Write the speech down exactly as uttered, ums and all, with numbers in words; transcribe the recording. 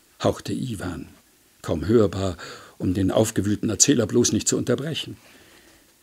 hauchte Iwan, kaum hörbar, um den aufgewühlten Erzähler bloß nicht zu unterbrechen.